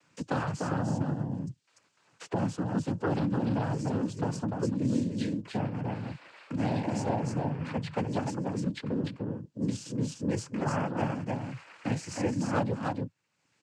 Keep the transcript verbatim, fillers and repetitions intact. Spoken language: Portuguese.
Nesse cenário